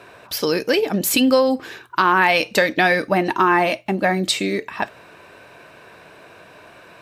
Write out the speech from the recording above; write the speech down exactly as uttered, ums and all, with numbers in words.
Absolutely. I'm single. I don't know when I am going to have